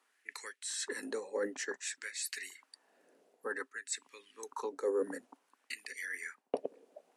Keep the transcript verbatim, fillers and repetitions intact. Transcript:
Courts and the Hornchurch Vestry were the principal local government in the area.